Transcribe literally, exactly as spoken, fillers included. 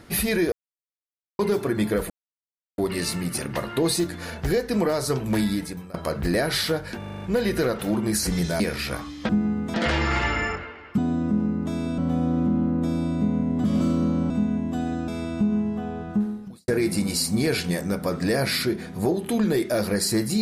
Эфиры при микрофоне Змитер Бартосик. Гэтым разом мы едем на Подляшша на литературный семинар. У сярэдзіне снежня на Падляшшы ва ўтульнай аграсядзібе